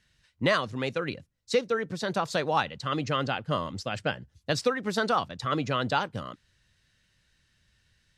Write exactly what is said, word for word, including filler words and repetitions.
Now through May thirtieth. Save thirty percent off site-wide at TommyJohn.com slash Ben. That's thirty percent off at TommyJohn dot com.